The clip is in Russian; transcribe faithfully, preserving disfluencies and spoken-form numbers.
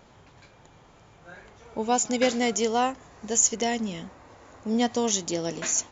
у вас наверное дела до свидания у меня тоже делались